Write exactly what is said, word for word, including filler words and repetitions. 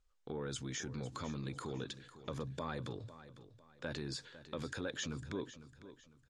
or as we should more commonly call it, of a Bible, that is, of a collection of books